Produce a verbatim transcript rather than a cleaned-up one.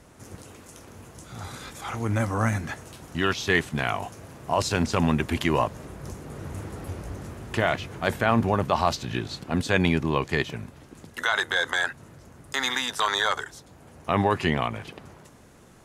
I thought it would never end. You're safe now. I'll send someone to pick you up. Cash, I found one of the hostages. I'm sending you the location. You got it, Batman. Any leads on the others? I'm working on it.